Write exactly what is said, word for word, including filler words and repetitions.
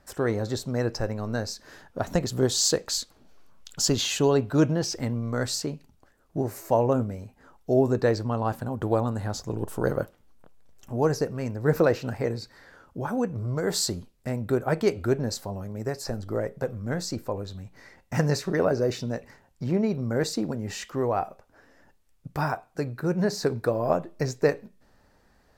three. I was just meditating on this. I think it's verse six. It says, surely goodness and mercy will follow me all the days of my life, and I'll dwell in the house of the Lord forever. What does that mean? The revelation I had is, why would mercy and good, I get goodness following me, that sounds great, but mercy follows me. And this realization that you need mercy when you screw up. But the goodness of God is that